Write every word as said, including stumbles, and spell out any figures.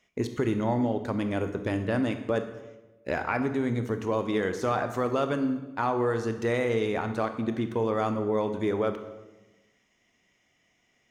is pretty normal coming out of the pandemic. But yeah, I've been doing it for twelve years. So for eleven hours a day, I'm talking to people around the world via web.